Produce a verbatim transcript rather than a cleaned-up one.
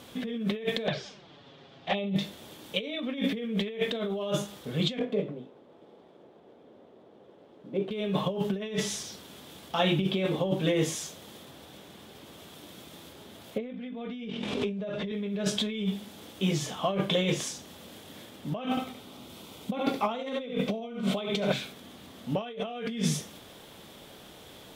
film directors, and every film director was rejected me. Became hopeless. I became hopeless. Everybody in the film industry is heartless. But, but I am a born fighter. My heart is